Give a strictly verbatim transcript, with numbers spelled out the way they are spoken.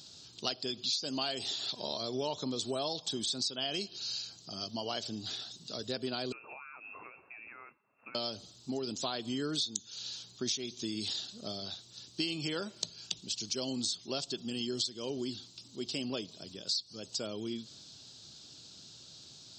I'd like to extend my uh, welcome as well to Cincinnati. Uh, my wife and uh, Debbie and I live uh, more than five years and appreciate the uh, being here. Mister Jones left it many years ago. We we came late, I guess, but uh, we